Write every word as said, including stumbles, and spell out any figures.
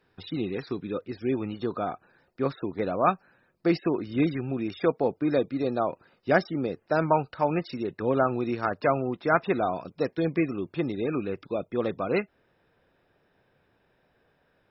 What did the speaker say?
ရှိနေတယ်ဆိုပြီးတော့အစ္စရေးဝန်ကြီးချုပ်ကပြောဆိုခဲ့တာပါပိတ်ဆို့အရေးယူမှုတွေလျှော့ပေါ့ပေးလိုက်ပြီးတဲ့နောက်ရရှိမဲ့တန်ပေါင်းထောင်နဲ့ချီတဲ့ဒေါ်လာငွေတွေဟာကြောင်ကိုကြားဖြစ်လာအောင်အသက်သွင်းပေးသလိုဖြစ်နေတယ်လို့လည်းသူကပြောလိုက်ပါတယ်